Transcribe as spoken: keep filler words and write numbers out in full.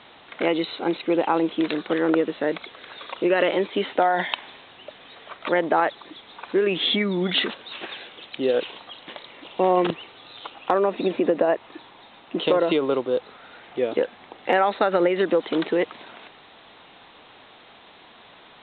yeah, just unscrew the Allen keys and put it on the other side. We got an N C Star red dot, really huge. Yeah. Um, I don't know if you can see the dot. You can sorta see a little bit. Yeah. Yep. And it also has a laser built into it.